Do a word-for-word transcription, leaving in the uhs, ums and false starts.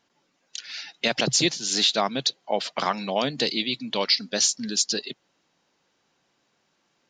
Er platzierte sich damit auf Rang neun der ewigen deutschen Bestenliste im